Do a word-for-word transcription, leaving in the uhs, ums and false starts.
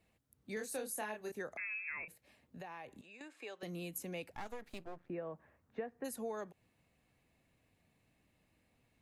You're so sad with your own life that you feel the need to make other people feel just as horrible